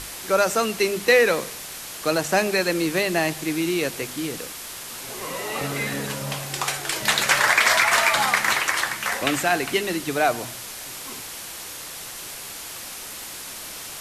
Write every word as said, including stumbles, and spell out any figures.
Corazón tintero, con la sangre de mis venas escribiría te quiero. González, ¿quién me ha dicho bravo?